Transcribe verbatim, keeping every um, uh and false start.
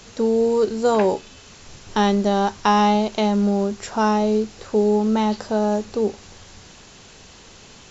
do though and I am try to make do